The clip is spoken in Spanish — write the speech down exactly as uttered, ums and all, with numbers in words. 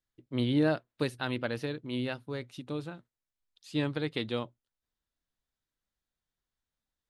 Mi vida, pues a mi parecer, mi vida fue exitosa siempre que yo